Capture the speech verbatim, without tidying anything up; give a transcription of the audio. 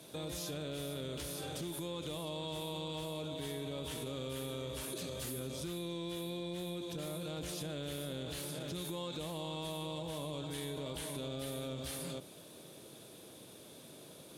نفسه تو گدال میرفته یه زودتر از چه تو گدال میرفته